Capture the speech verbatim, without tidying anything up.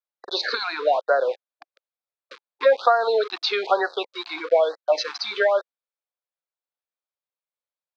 which is clearly a lot better. And finally, with the two hundred fifty gigabyte S S D drive,